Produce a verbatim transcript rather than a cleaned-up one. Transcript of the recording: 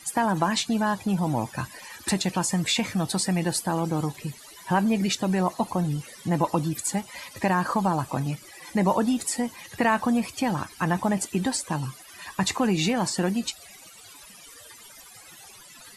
Stala vášnivá knihomolka. Přečetla jsem všechno, co se mi dostalo do ruky. Hlavně, když to bylo o koních, nebo o dívce, která chovala koně, nebo o dívce, která koně chtěla a nakonec i dostala, ačkoliv žila s rodiči.